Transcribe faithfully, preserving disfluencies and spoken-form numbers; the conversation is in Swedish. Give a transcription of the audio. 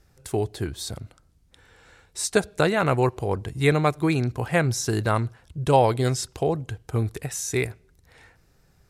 tvåtusen. Stötta gärna vår podd genom att gå in på hemsidan dagenspodd punkt se.